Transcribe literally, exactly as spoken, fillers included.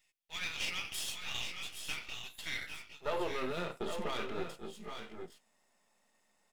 No one on earth has tried to.